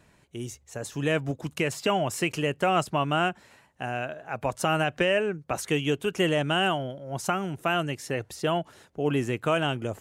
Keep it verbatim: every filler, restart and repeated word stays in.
Et ça soulève beaucoup de questions. On sait que l'État, en ce moment, euh, apporte ça en appel parce qu'il y a tout l'élément. On, on semble faire une exception pour les écoles anglophones.